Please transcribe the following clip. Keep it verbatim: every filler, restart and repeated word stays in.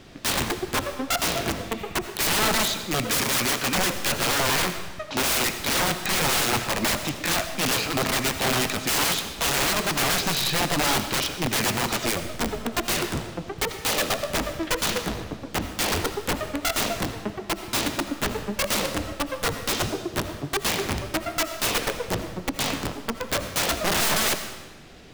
Todos los bibliotecados trabajan la electrónica, la informática y las radiocomunicaciones a lo largo de más de sesenta minutos de divulgación.